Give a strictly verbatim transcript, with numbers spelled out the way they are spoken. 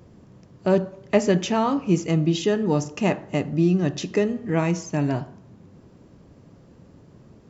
a as a child his ambition was capped at being a chicken rice seller